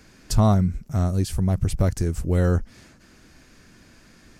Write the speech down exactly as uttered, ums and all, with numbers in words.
time, uh, at least from my perspective, where